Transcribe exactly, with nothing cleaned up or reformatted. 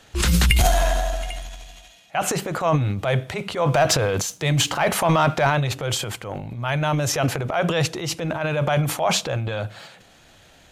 Herzlich willkommen bei Pick Your Battles, dem Streitformat der Heinrich-Böll-Stiftung. Mein Name ist Jan-Philipp Albrecht, ich bin einer der beiden Vorstände